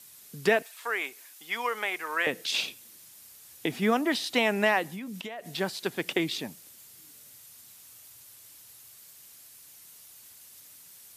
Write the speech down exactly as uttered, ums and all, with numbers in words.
debt-free. You were made rich. If you understand that, you get justification.